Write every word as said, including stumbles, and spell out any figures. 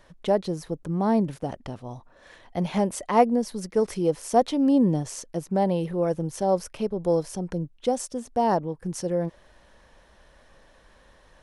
judges with the mind of that devil, and hence Agnes was guilty of such a meanness as many who are themselves capable of something just as bad will consider